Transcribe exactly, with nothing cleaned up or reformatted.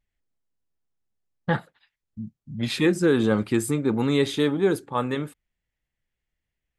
Bir şey söyleyeceğim. Kesinlikle bunu yaşayabiliyoruz. Pandemi